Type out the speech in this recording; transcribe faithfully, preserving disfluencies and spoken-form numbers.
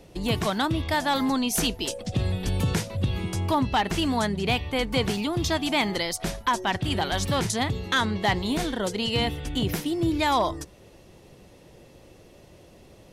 i econòmica del municipi. Compartim-ho en directe de dilluns a divendres, a partir de les dotze, amb Daniel Rodríguez i Fini Lleó.